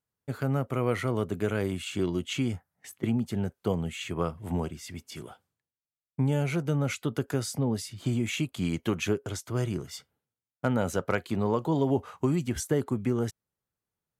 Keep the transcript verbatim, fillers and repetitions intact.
Эх, она провожала догорающие лучи стремительно тонущего в море светила. Неожиданно что-то коснулось ее щеки и тут же растворилось. Она запрокинула голову, увидев стайку белос...